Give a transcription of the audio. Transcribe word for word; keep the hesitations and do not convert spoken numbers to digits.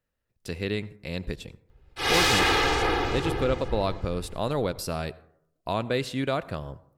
to hitting and pitching. Or they just put up a blog post on their website, on base u dot com,